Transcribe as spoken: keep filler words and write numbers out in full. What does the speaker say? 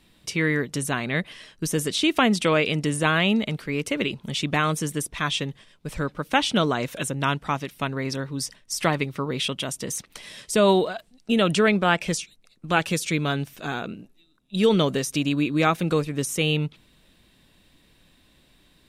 interior designer, who says that she finds joy in design and creativity, and she balances this passion with her professional life as a nonprofit fundraiser who's striving for racial justice. So, uh, you know, during Black History, Black History Month, um, you'll know this, Dee Dee, we, we often go through the same